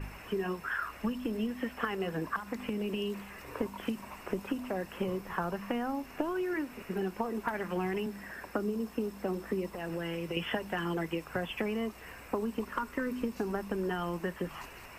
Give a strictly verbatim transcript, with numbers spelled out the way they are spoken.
You know, we can use this time as an opportunity to teach, to teach our kids how to fail. Failure is, is an important part of learning, but many kids don't see it that way. They shut down or get frustrated. But we can talk to our kids and let them know this is